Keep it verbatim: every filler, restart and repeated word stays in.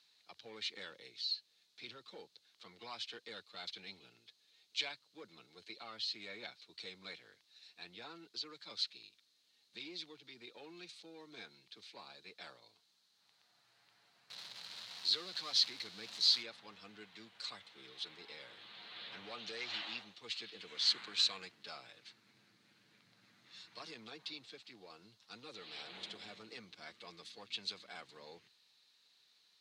a Polish air ace. Peter Cope from Gloucester Aircraft in England. Jack Woodman with the R C A F, who came later. And Jan Zurakowski. These were to be the only four men to fly the Arrow. Zurakowski could make the C F one hundred do cartwheels in the air, and one day he even pushed it into a supersonic dive. But in nineteen fifty-one, another man was to have an impact on the fortunes of Avro.